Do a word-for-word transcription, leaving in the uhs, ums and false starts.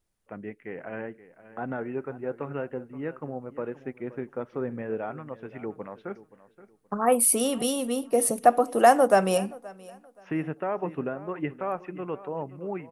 También que hay, han habido candidatos a la alcaldía, como me parece que es el caso de Medrano, no sé si lo conoces. Ay, sí, vi, vi que se está postulando también. Sí, se estaba postulando y estaba haciéndolo todo muy